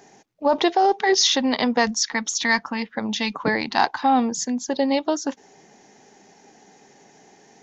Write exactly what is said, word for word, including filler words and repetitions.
Web developers shouldn't embed scripts directly from jQuery dot com since it enables a